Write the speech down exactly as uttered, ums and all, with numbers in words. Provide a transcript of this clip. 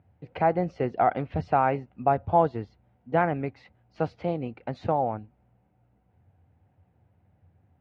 The cadences are emphasized by pauses, dynamics, sustaining, and so on.